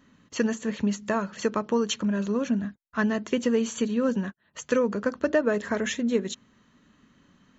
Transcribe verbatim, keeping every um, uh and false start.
Все на своих местах, все по полочкам разложено, она ответила ей серьезно, строго, как подобает хорошей девочке.